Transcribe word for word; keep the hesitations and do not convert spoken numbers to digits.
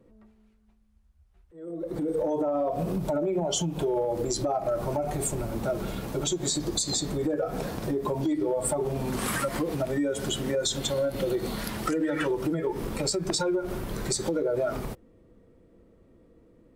O da, para mí un asunto bisbarra, a comarca é fundamental. Eu penso que se, se se pudera, eh, convido a fago un, na medida das posibilidades un chamamento de, previo a todo, primeiro, que a xente saiba que se pode gañar.